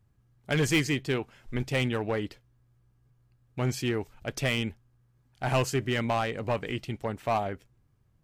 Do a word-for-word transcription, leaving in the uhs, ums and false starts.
And it's easy to maintain your weight once you attain a healthy B M I above eighteen point five.